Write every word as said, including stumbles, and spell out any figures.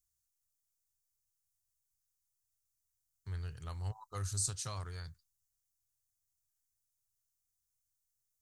من غ- لما هم ما كانوش لسه اتشهروا يعني.